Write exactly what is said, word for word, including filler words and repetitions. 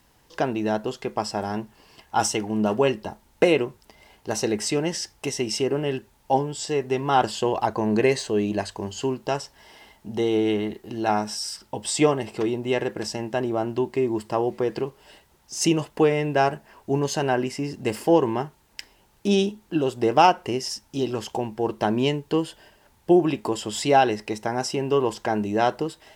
candidatos que pasarán a segunda vuelta, pero las elecciones que se hicieron el once de marzo a Congreso y las consultas de las opciones que hoy en día representan Iván Duque y Gustavo Petro sí nos pueden dar unos análisis de forma, y los debates y los comportamientos públicos, sociales que están haciendo los candidatos